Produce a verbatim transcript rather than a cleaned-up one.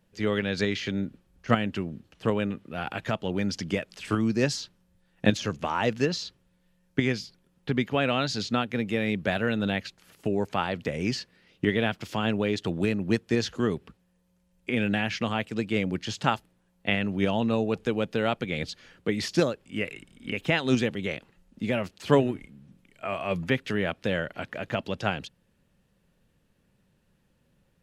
The organization trying to throw in a couple of wins to get through this and survive this, because to be quite honest, it's not going to get any better in the next four or five days. You're going to have to find ways to win with this group in a National Hockey League game, which is tough, and we all know what the, what they're up against. But you still you, you can't lose every game. You got to throw a, a victory up there a, a couple of times.